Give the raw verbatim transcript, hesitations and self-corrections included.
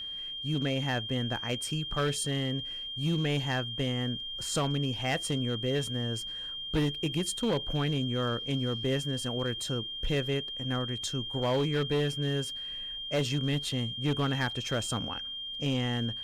You may have been the I T person. You may have been so many hats in your business, but it, it gets to a point in your in your business, in order to pivot, in order to grow your business, as you mentioned, you're going to have to trust someone. And